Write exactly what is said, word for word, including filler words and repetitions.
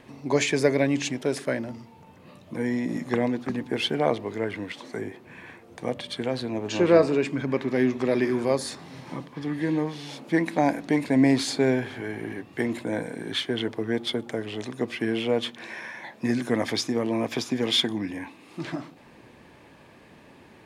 goście zagraniczni, to jest fajne. No i gramy tu nie pierwszy raz, bo graliśmy już tutaj dwa czy trzy razy nawet. Trzy razy żeśmy chyba tutaj już grali u was. A po drugie, no piękna, piękne miejsce, piękne, świeże powietrze, także tylko przyjeżdżać, nie tylko na festiwal, ale na festiwal szczególnie.